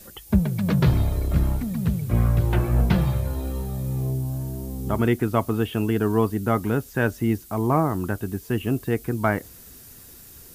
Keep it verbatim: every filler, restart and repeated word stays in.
Dominica's opposition leader Rosie Douglas says he is alarmed at the decision taken by